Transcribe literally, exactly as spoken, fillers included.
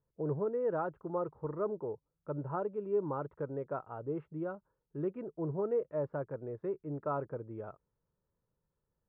उन्होंने राजकुमार खुर्रम को कंधार के लिए मार्च करने का आदेश दिया, लेकिन उन्होंने ऐसा करने से इनकार कर दिया।